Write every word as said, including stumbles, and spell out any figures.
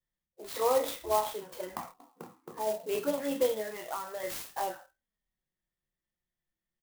George Washington has frequently been noted on lists of